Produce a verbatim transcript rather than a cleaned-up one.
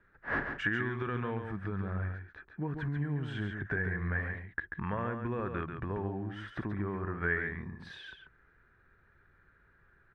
Children of the night, what music they make. My blood blows through your veins.